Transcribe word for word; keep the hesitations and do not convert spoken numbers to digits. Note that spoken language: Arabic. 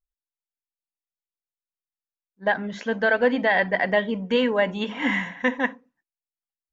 لأ مش للدرجة دي، ده ده ده غديوة دي.